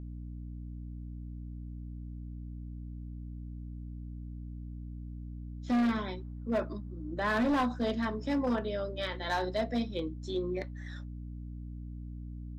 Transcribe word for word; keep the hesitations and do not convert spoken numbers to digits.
ใช่แบบอื้อหือดาวที่เราเคยทำแค่โมเดลไงแต่เราจะได้ไปเห็นจริงเนี่ย